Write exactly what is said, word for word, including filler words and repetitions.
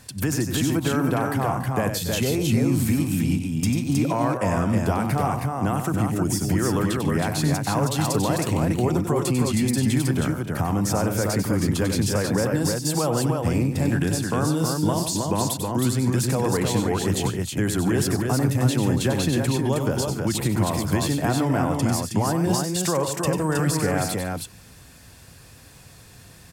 Visit Juvederm dot com. That's J U V E D E R M dot com. Not for people with severe allergic reactions, allergies to lidocaine, or the proteins used in Juvederm. Common side effects include injection site redness, swelling, pain, tenderness, firmness, lumps, bumps, bruising, discoloration, or itching. There's a risk of unintentional injection into a blood vessel, which can cause vision abnormalities, blindness, stroke, temporary scabs,